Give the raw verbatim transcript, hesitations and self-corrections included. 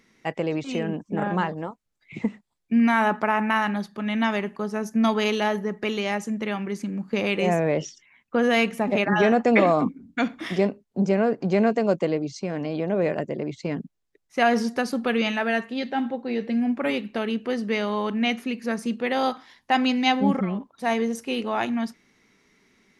la televisión sí, claro. normal, ¿no? Nada, para nada, nos ponen a ver cosas, novelas de peleas entre hombres y mujeres, ya ves. Cosas exageradas. Yo no tengo, yo, yo no, yo no tengo televisión, ¿eh? Yo no veo la televisión. O sea, eso está súper bien. La verdad que yo tampoco, yo tengo un proyector y pues veo Netflix o así, pero también me aburro. Uh-huh. O sea, hay veces que digo, ay, no, es